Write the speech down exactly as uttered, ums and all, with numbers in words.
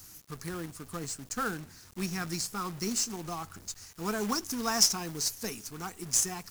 preparing for Christ's return, we have these foundational doctrines. And what I went through last time was faith. We're not exactly